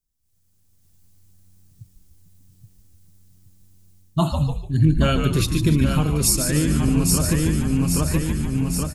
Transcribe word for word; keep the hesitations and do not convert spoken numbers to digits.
صح. انت بتشتكي من حر الصعيد المطرقي المطرقي المطرقي